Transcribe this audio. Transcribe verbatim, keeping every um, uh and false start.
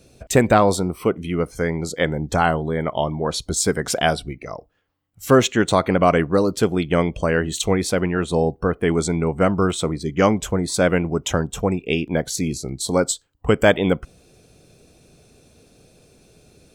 ten thousand foot view of things and then dial in on more specifics as we go. First, you're talking about a relatively young player. He's twenty-seven years old. Birthday was in November, so he's a young twenty-seven, would turn twenty-eight next season. So let's put that in the